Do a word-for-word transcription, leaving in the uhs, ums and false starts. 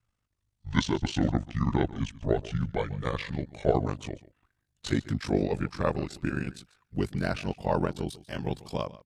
This episode of Geared Up is brought to you by National Car Rental. Take control of your travel experience with National Car Rental's Emerald Club.